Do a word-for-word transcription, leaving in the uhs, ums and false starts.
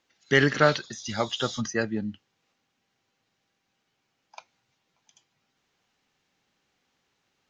Belgrad ist die Hauptstadt von Serbien.